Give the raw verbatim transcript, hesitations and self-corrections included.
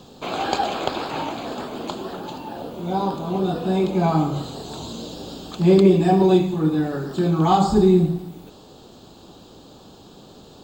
Well, I want to thank uh, Amy and Emily for their generosity